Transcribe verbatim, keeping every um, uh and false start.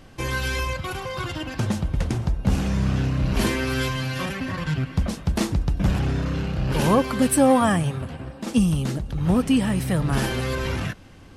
רוק בצהריים עם מוטי הייפרמן.